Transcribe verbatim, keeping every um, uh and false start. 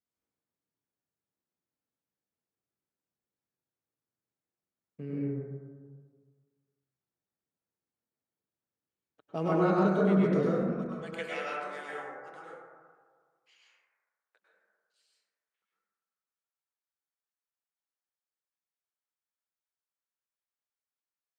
अमरनाथ का तो नहीं पता। मैं केदारनाथ गया हूँ, पता ना।